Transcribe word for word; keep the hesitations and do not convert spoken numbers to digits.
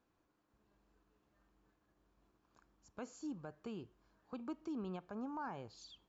спасибо ты хоть бы ты меня понимаешь